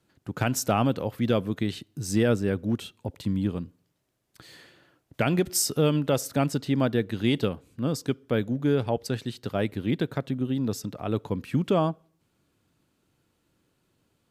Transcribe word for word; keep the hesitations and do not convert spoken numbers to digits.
Du kannst damit auch wieder wirklich sehr, sehr gut optimieren. Dann gibt es ähm, das ganze Thema der Geräte. Ne, es gibt bei Google hauptsächlich drei Gerätekategorien. Das sind alle Computer,